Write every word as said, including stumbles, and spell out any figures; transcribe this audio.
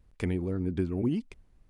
Can he learn it in a week?